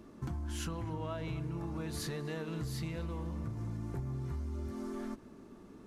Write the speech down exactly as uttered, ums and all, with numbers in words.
Solo hay nubes en el cielo.